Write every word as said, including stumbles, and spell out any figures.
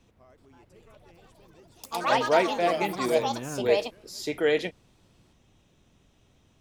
I'm right back into it with Secret Agent.